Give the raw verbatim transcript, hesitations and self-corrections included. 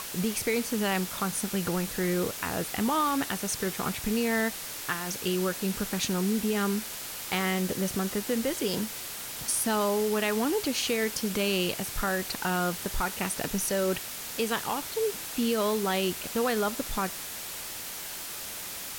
the experiences that I'm constantly going through as a mom, as a spiritual entrepreneur, as a working professional medium, and this month has been busy. So what I wanted to share today as part of the podcast episode is I often feel like, though I love the podcast,